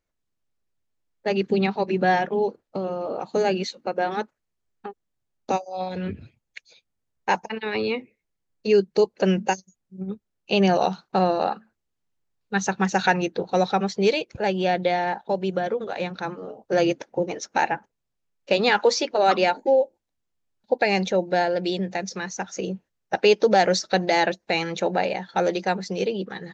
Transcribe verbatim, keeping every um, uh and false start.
lagi punya hobi baru. Uh, aku lagi suka banget nonton apa namanya YouTube tentang ini loh, uh, masak-masakan gitu. Kalau kamu sendiri lagi ada hobi baru nggak yang kamu lagi tekunin sekarang? Kayaknya aku sih kalau di aku, aku pengen coba lebih intens masak sih. Tapi itu baru sekedar pengen coba ya. Kalau di kamu sendiri gimana?